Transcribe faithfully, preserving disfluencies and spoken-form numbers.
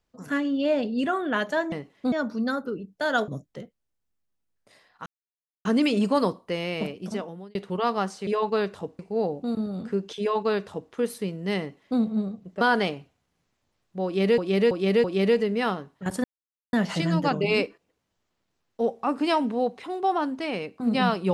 사이에 이런 라자냐 응. 문화도 있다라고 어때? 아니면 이건 어때? 이제 어떤? 어머니 돌아가신 기억을 덮고 응, 그 기억을 덮을 수 있는 응, 응. 그만해. 뭐 예를 예를 예를 예를 들면 라자냐를 잘 신우가 만들어 언니? 내 어, 아 그냥 뭐 평범한데 응, 응. 그냥